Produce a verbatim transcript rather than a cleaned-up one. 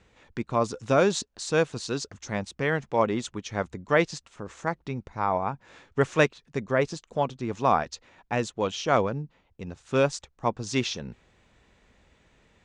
because those surfaces of transparent bodies which have the greatest refracting power reflect the greatest quantity of light, as was shown in the first proposition.